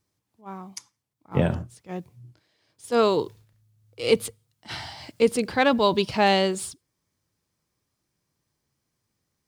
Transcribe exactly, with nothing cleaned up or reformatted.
Wow. Wow, yeah. That's good. So it's it's incredible because